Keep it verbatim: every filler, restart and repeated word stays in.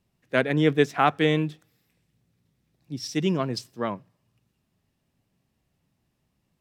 that any of this happened. He's sitting on his throne.